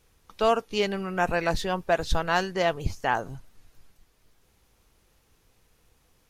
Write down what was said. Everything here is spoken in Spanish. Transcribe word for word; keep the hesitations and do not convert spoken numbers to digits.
El Doctor tienen una relación personal de amistad.